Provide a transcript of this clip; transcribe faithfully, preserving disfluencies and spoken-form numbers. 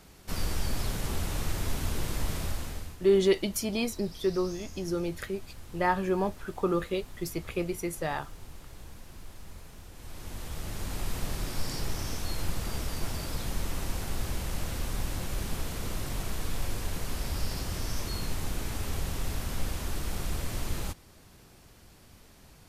Le jeu utilise une pseudo-vue isométrique largement plus colorée que ses prédécesseurs.